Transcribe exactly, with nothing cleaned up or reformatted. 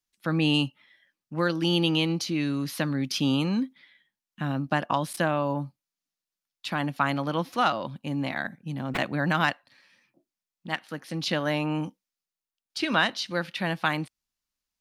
for me, we're leaning into some routine, um, but also trying to find a little flow in there, you know, that we're not Netflix and chilling too much. We're trying to find